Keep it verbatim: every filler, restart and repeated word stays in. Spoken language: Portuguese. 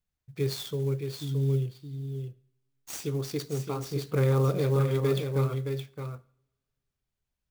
pessoa pessoa que, que se vocês contassem isso pra ela, ela ao invés de ficar, ao invés de ficar